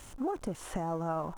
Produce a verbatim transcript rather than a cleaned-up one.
What a fellow!